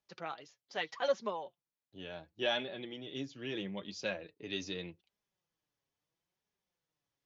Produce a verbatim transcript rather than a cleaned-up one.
to prize. So tell us more. Yeah, yeah, and, and I mean, it is really in what you said. It is in